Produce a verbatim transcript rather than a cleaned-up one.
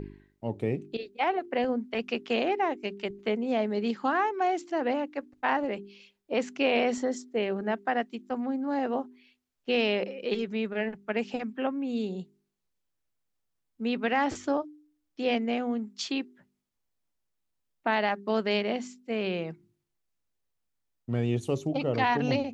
Ok. Y ya le pregunté que qué era, que qué tenía, y me dijo, ay, maestra, vea qué padre. Es que es este un aparatito muy nuevo que, y mi, por ejemplo, mi, mi brazo tiene un chip para poder este medir su azúcar. ¿O cómo?